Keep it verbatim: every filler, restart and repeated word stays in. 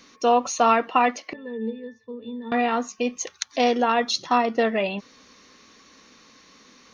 Dogs are particularly useful in areas with a large tidal range.